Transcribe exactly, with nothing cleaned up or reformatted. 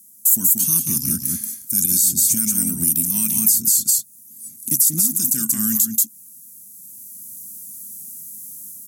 for popular, that is, general reading audiences. It's not that there aren't